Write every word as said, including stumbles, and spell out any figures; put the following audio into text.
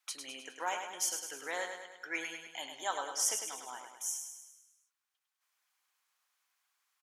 to me the brightness of the red, green, and yellow signal lights.